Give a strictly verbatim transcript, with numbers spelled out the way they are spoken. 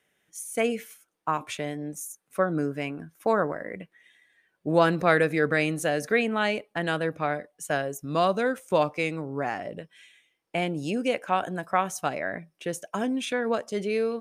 safe options for moving forward. One part of your brain says green light, another part says motherfucking red. And you get caught in the crossfire, just unsure what to do